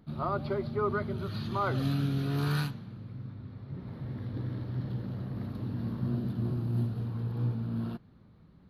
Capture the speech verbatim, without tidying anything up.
Oh, Chase Stewart reckons it's smoke.